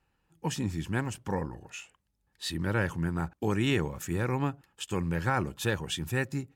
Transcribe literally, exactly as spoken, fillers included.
Ο συνηθισμένος πρόλογος. Σήμερα έχουμε ένα ωριαίο αφιέρωμα στον μεγάλο Τσέχο συνθέτη